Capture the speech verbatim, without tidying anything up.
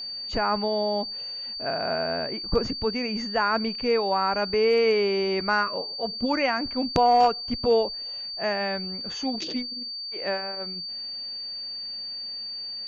diciamo, eh, si può dire islamiche o arabe, ma oppure anche un po' tipo ehm, sufi, ehm,